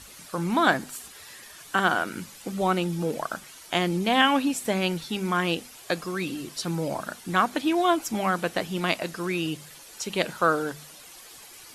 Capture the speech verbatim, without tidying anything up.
for months, um, wanting more. And now he's saying he might agree to more. Not that he wants more, but that he might agree to get her